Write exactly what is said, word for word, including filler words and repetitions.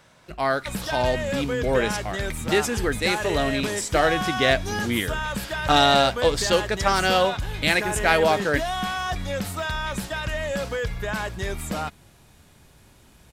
arc called the Mortis arc. This is where Dave Filoni started to get weird. Uh, oh, Ahsoka Tano, Anakin Skywalker, and